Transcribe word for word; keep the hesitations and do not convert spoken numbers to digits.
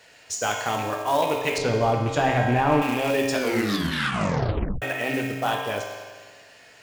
dot com, where all the picks are logged, which I have now noted to at the end of the podcast.